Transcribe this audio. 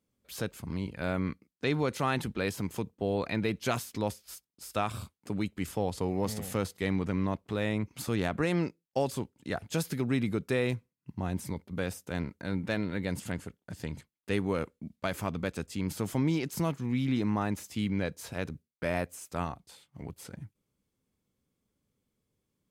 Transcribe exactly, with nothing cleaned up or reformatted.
upset for me. Um, they were trying to play some football and they just lost Stach the week before. So it was mm. the first game with him not playing. So yeah, Bremen also, yeah, just a really good day. Mine's not the best. And, and then against Frankfurt, I think they were by far the better team. So for me, it's not really a Mainz team that's had a bad start, I would say.